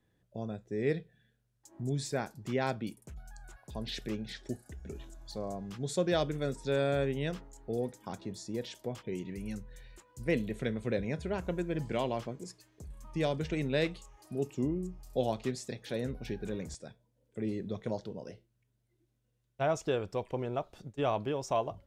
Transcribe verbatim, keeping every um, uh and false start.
Og han heter Moussa Diaby. Han springer fort, bror. Så Moussa Diaby på venstre vingen, og Hakim Ziyech på høyre vingen. Veldig fornøyd med fordelingen. Jeg tror det her kan bli et veldig bra lag, faktisk. Diaby slår innlegg mot to, og Hakim strekker seg inn og skyter det lengste. Fordi du har ikke valgt noen av de. Jeg har skrevet opp på min lapp Diaby og Salah.